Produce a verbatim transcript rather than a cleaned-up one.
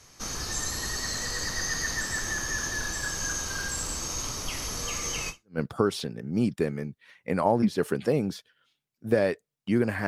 in person and meet them and and all these different things that you're going to have